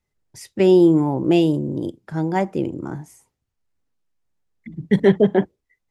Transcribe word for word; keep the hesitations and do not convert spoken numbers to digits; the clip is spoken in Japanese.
スペインをメインに考えてみます。